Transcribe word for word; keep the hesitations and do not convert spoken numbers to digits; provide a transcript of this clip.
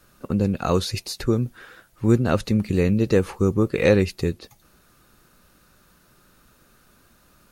und ein Aussichtsturm wurden auf dem Gelände der Vorburg errichtet.